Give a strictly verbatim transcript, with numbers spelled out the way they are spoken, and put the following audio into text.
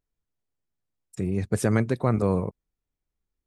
Sí, especialmente cuando